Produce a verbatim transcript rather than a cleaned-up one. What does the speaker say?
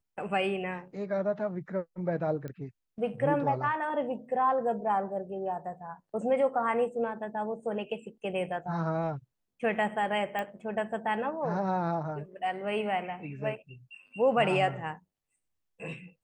वही ना। एक आता था विक्रम बेताल करके, विक्रम भूत वाला। बेताल और विकराल गब्राल करके भी आता था, उसमें जो कहानी सुनाता था वो सोने के सिक्के देता था। हाँ हाँ छोटा सा रहता, छोटा सा था ना वो। हाँ हाँ हाँ हाँ। गब्राल वही वाला, वही। एग्जैक्टली। वो हाँ बढ़िया हाँ। था।